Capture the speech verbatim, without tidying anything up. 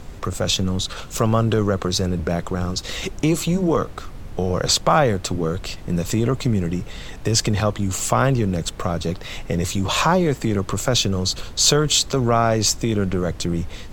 professionals from underrepresented backgrounds. If you work or aspire to work in the theater community, this can help you find your next project. And if you hire theater professionals, search the Rise Theater Directory